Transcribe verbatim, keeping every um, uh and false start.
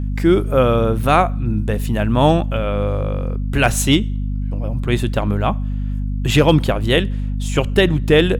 que euh, va ben, finalement euh, placer, on va employer ce terme-là, Jérôme Kerviel sur tel ou tel